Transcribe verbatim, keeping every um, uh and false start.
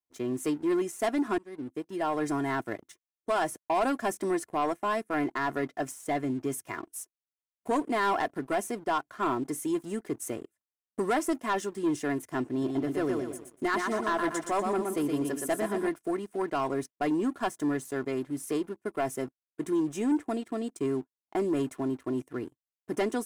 save nearly seven hundred fifty dollars on average. Plus, auto customers qualify for an average of seven discounts. Quote now at Progressive dot com to see if you could save. Progressive Casualty Insurance Company and Affiliates. National average twelve-month savings of seven hundred forty-four dollars by new customers surveyed who saved with Progressive between June twenty twenty-two and May twenty twenty-three. Potential